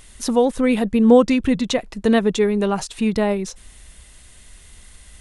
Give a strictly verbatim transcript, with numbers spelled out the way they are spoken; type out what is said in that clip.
Of all three had been more deeply dejected than ever during the last few days.